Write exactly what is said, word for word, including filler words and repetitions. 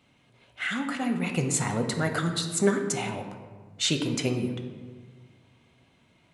How could I reconcile it to my conscience not to help? She continued.